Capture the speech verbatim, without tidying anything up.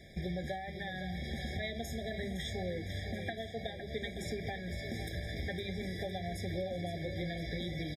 gumagana. Kaya mas maganda yung sure. Ang tagal ko bago pinag-isipan, sabihin ko mga siguro umabot din ng three days.